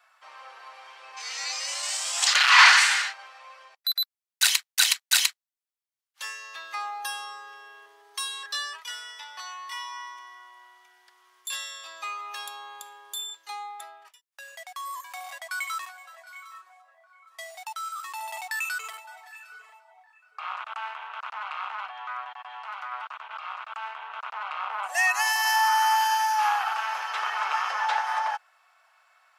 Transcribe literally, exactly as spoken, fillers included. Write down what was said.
Let